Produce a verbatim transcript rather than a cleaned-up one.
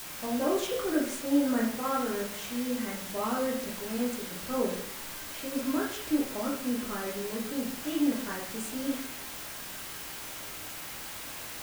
Although she could have seen my father if she had bothered to glance at the toad, she was much too occupied in looking dignified to see